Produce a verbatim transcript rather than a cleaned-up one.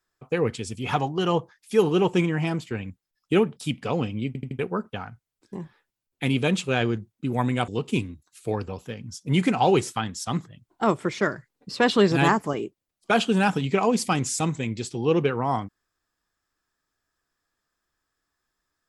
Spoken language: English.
there, which is if you have a little, feel a little thing in your hamstring, you don't keep going, you get work done. Yeah. And eventually I would be warming up looking for those things. And you can always find something. Oh, for sure. Especially as an I, athlete. Especially as an athlete, you could always find something just a little bit wrong.